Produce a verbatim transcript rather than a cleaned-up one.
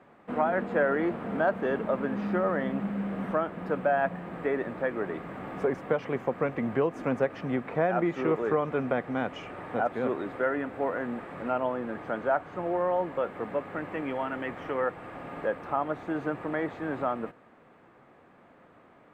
proprietary method of ensuring front-to-back data integrity. So especially for printing bills transaction, you can Absolutely. be sure front and back match. That's Absolutely, good. It's very important, not only in the transactional world, but for book printing, you want to make sure that Thomas's information is on the